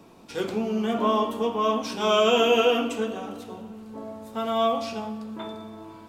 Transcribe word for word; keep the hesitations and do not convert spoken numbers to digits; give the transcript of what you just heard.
چگونه با تو باشم که در تو فناشم